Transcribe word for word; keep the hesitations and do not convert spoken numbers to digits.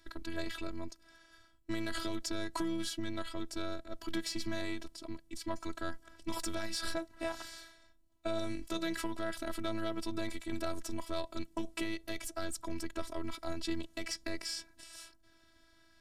te regelen. Want minder grote crews, minder grote uh, producties mee. Dat is allemaal iets makkelijker nog te wijzigen. Ja. Um, dat denk ik voor ook wel echt. En voor Down the Rabbit Hole denk ik inderdaad dat er nog wel een oké okay act uitkomt. Ik dacht ook nog aan Jamie X X.